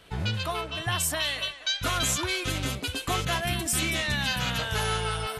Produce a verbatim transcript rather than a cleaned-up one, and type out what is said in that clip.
con clase, con swing, con cadencia.